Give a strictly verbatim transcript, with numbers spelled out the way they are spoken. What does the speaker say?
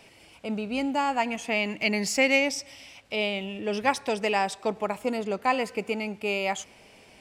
En vivienda, daños en, en enseres, en los gastos de las corporaciones locales que tienen que asumir.